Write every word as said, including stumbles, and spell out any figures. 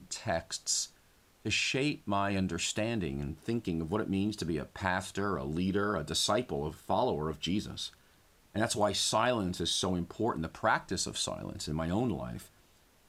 texts to shape my understanding and thinking of what it means to be a pastor, a leader, a disciple, a follower of Jesus. And that's why silence is so important, the practice of silence in my own life,